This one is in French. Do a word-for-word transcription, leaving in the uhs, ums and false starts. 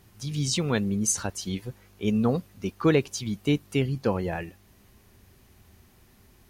divisions administratives et non des collectivités territoriales.